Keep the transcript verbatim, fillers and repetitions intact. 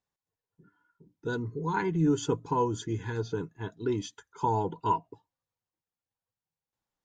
Then why do you suppose he hasn't at least called up?